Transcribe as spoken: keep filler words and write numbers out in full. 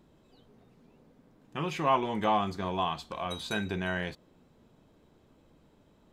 I'm not sure how long Garland's going to last, but I'll send Daenerys